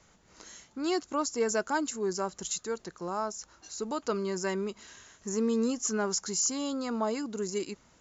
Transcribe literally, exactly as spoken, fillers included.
Нет, просто я заканчиваю завтра четвертый класс. В субботу мне заме... замениться на воскресенье моих друзей.